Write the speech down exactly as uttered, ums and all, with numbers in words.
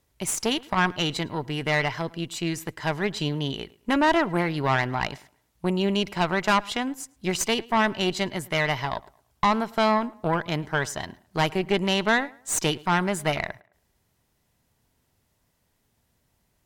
A State Farm agent will be there to help you choose the coverage you need, no matter where you are in life. When you need coverage options, your State Farm agent is there to help, on the phone or in person. Like a good neighbor, State Farm is there.